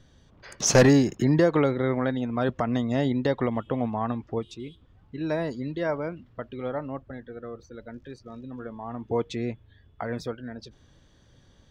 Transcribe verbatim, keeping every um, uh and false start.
சரி, இந்தியாக்குள்ளே இருக்கிறவங்கள நீங்கள் இந்த மாதிரி பண்ணீங்க, இந்தியாக்குள்ளே மட்டும் உங்கள் மானம் போச்சு. இல்லை இந்தியாவை பர்டிகுலராக நோட் பண்ணிட்டு இருக்கிற ஒரு சில கண்ட்ரீஸில் வந்து நம்மளுடைய மானம் போச்சு அப்படின்னு சொல்லிட்டு நினச்சிட்டு